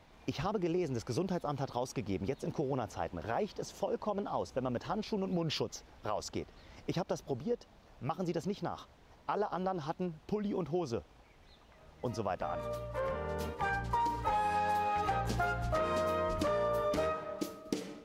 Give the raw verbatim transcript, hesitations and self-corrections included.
Ich habe gelesen, das Gesundheitsamt hat rausgegeben, jetzt in Corona-Zeiten reicht es vollkommen aus, wenn man mit Handschuhen und Mundschutz rausgeht. Ich habe das probiert, machen Sie das nicht nach. Alle anderen hatten Pulli und Hose und so weiter an.